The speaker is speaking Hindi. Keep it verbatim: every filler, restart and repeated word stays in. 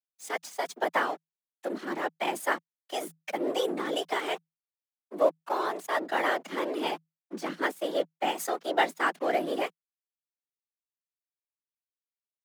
सच सच बताओ, तुम्हारा पैसा किस गंदी नाली का है? वो कौन सा गड़ा धन है जहाँ से ये पैसों की बरसात हो रही है?